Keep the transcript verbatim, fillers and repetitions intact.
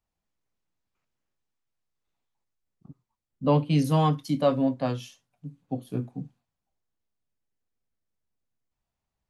Donc, ils ont un petit avantage pour ce coup.